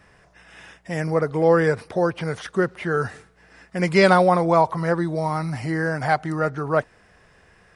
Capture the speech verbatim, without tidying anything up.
And what a glorious portion of Scripture. And again, I want to welcome everyone here and happy resurrection.